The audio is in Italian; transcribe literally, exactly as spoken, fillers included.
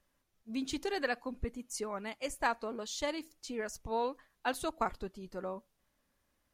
Vincitore della competizione è stato lo Sheriff Tiraspol al suo quarto titolo.